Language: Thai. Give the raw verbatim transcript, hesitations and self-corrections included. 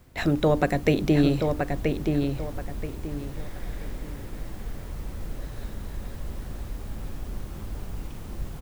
ทำตัวปกติดีทำตัวปกติดีตัวปกติดี